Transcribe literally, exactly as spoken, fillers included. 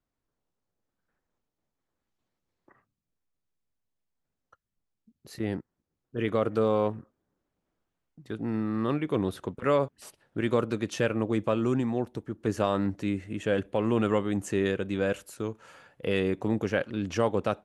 Sì, ricordo, io, mm, non li conosco, però mi ricordo che c'erano quei palloni molto più pesanti, cioè il pallone proprio in sé era diverso e comunque cioè, il gioco